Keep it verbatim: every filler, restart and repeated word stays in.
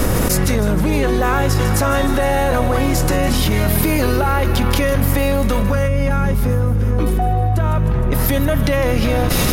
Still I realize the time that I wasted here. Feel like you can't feel the way I feel. I'm f***ed up if you're not there here.